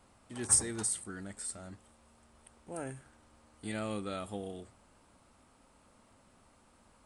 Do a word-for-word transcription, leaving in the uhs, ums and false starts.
You just save this for next time. Why? You know, the whole